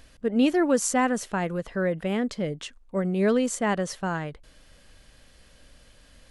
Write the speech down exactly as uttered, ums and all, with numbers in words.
but neither was satisfied with her advantage, or nearly satisfied.